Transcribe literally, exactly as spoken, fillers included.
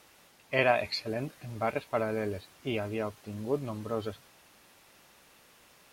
Era excel·lent en barres paral·leles i havia obtingut nombroses